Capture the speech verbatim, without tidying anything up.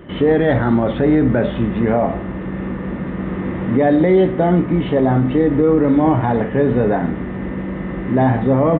شعر حماسه بسیجی ها. گله تان کی شلمچه دور ما حلقه زدند، لحظه ها